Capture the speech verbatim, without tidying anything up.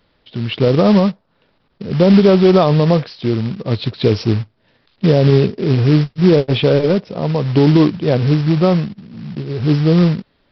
yapmışlardı ama ben biraz öyle anlamak istiyorum açıkçası. Yani hızlı yaşa evet ama dolu, yani hızlıdan hızlının